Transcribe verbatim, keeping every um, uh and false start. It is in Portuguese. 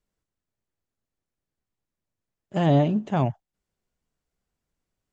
É, então.